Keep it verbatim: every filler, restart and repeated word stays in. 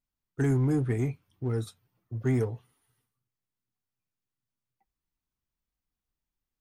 Blue Movie was real.